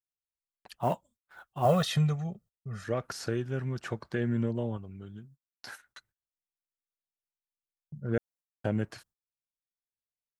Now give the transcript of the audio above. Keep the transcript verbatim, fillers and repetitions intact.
A ama şimdi bu rock sayılır mı çok da emin olamadım böyle. Öyle alternatif